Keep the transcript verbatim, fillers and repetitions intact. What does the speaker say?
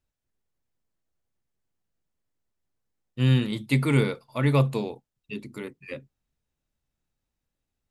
うん、行ってくる。ありがとう。教えてくれて。